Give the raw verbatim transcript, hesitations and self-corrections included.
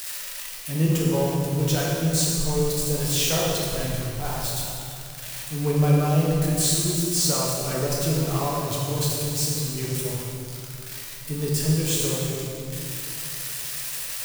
An interval in which I even supposed that its sharpest pangs were past, and when my mind could soothe itself by resting in all that was most innocent and beautiful, in the tender story